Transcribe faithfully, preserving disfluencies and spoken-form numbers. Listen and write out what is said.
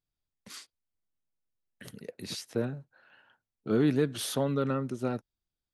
Ya, işte öyle. Bir son dönemde zaten